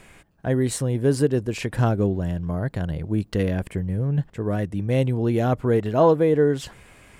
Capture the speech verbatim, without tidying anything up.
I recently visited the Chicago Landmark on a weekday afternoon to ride the manually operated elevators,